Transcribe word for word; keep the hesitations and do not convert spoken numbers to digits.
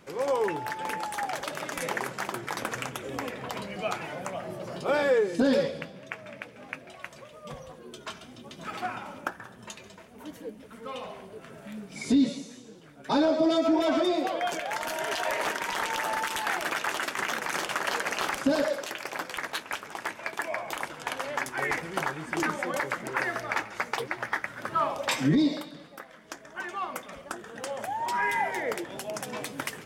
Hey! six. Alors pour l'encourager. sept. huit.